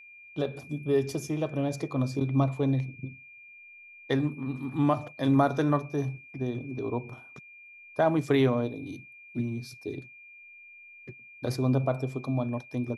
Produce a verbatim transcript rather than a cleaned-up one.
La- de hecho, sí, la primera vez que conocí el mar fue en el, el, ma- el mar del norte de, de Europa. Estaba muy frío, eh, y, y, este, la segunda parte fue como al norte de Inglaterra.